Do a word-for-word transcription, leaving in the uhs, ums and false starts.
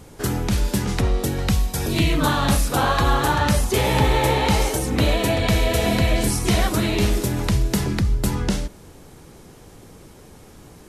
И Москва здесь, вместе мы.